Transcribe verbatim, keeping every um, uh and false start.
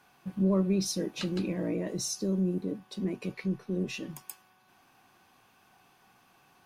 More research in the area is still needed to make a conclusion.